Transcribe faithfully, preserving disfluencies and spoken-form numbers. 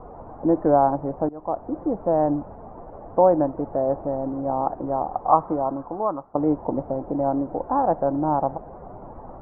nykyään siis on joka ikiseen toimenpiteeseen ja, ja asiaan niin kuin luonnossa liikkumiseenkin, niin on niin kuin ääretön määrä